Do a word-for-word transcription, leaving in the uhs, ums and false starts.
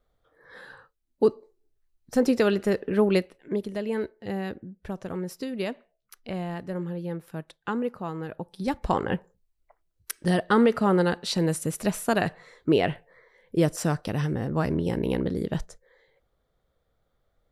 Och sen tyckte jag det var lite roligt, Mikael Dahlén eh, pratade om en studie eh, där de hade jämfört amerikaner och japaner. Där amerikanerna kände sig stressade mer i att söka det här med vad är meningen med livet.